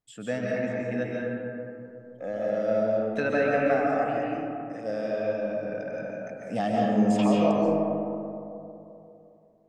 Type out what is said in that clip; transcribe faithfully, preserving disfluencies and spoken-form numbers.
السودان حاجه زي كده. آه، ابتدى بقى يجمع فريق آه، يعني من اصحابه